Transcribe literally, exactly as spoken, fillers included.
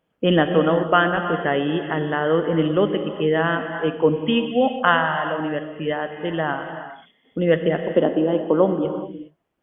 En la zona urbana, pues ahí al lado, en el lote que queda eh, contiguo a la Universidad de la Universidad Cooperativa de Colombia.